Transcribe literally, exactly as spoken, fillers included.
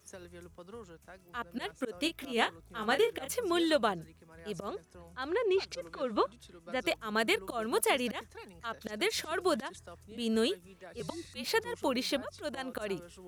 আপনার প্রতিক্রিয়া আমাদের কাছে মূল্যবান এবং আমরা নিশ্চিত করব যাতে আমাদের কর্মচারীরা আপনাদের সর্বদা বিনয়ী এবং পেশাদার পরিষেবা প্রদান করে।